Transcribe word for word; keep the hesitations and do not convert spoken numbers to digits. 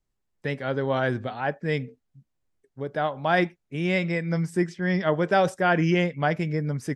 think otherwise, but I think without Mike, he ain't getting them six rings. Or without Scottie, he ain't Mike ain't getting them six